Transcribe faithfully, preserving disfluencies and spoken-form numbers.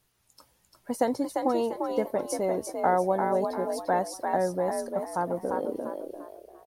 Percentage point differences are one way to express a risk of probability.